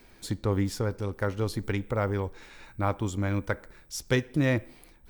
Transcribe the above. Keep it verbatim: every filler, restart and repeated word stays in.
si to vysvetlil, každého si pripravil na tú zmenu, tak spätne